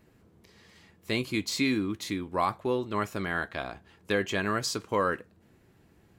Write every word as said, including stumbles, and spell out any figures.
Thank you, too, to Rockwell North America. Their generous support